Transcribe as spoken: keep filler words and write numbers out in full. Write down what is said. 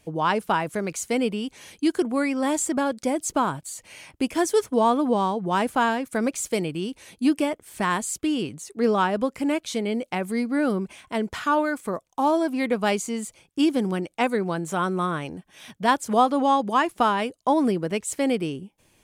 Wi-Fi from Xfinity, you could worry less about dead spots. Because with wall-to-wall Wi-Fi from Xfinity, you get fast speeds, reliable connection in every room, and power for all of your devices, even when everyone's online. That's wall-to-wall Wi-Fi only with Xfinity.